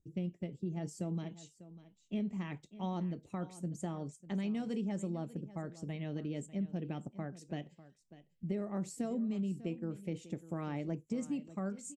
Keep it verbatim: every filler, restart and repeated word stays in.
think that he has so much impact on the parks themselves. And I know that he has a love for the parks, and I know that he has input about the parks, but there are so many bigger fish to fry. Like Disney parks